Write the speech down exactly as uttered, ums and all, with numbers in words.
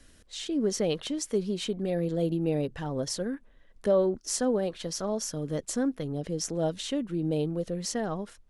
She was anxious that he should marry Lady Mary Palliser, though so anxious also that something of his love should remain with herself.